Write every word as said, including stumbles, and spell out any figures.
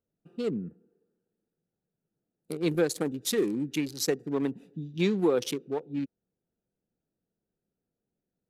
him. In verse twenty-two, Jesus said to the woman, you worship what you